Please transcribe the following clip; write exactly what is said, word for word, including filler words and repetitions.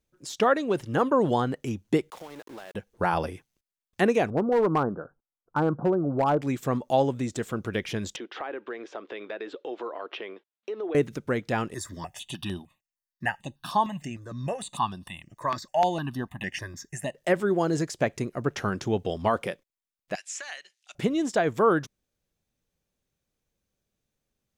starting with number one, a Bitcoin-led rally. And again, one more reminder. I am pulling widely from all of these different predictions to try to bring something that is overarching in the way that the breakdown is wont to do. Now, the common theme, the most common theme across all end of year predictions is that everyone is expecting a return to a bull market. That said, opinions diverge